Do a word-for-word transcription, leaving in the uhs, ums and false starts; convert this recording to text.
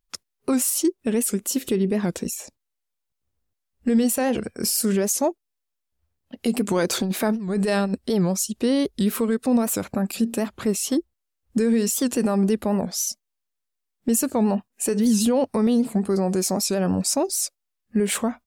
aussi restrictive que libératrice. Le message sous-jacent est que pour être une femme moderne et émancipée, il faut répondre à certains critères précis de réussite et d'indépendance. Mais cependant, cette vision omet une composante essentielle à mon sens, le choix